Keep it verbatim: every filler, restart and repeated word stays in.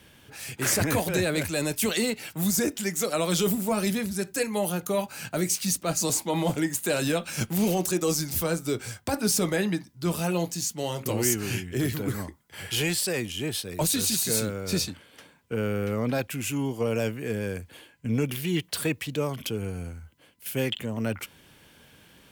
et s'accorder avec la nature. Et vous êtes l'exemple. Alors, je vous vois arriver, vous êtes tellement raccord avec ce qui se passe en ce moment à l'extérieur. Vous rentrez dans une phase de, pas de sommeil, mais de ralentissement intense. Oui, oui, oui, et totalement. Vous... J'essaie, j'essaie. Oh, si, si, si, que, si, si. Euh, on a toujours la, euh, notre vie trépidante euh, fait qu'on a